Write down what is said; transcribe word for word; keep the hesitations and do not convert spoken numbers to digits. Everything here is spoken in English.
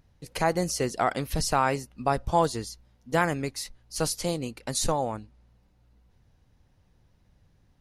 Cadences are emphasized by pauses, dynamics, sustaining, and so on.